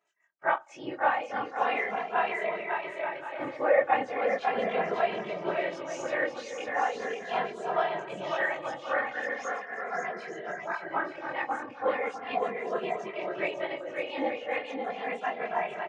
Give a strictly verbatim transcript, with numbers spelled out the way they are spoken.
Brought to you by Employer Advisor. Employer Advisor is changing the way employers search, evaluate, and select insurance brokers. The platform connects employers and employees to get great benefits and insurance advice.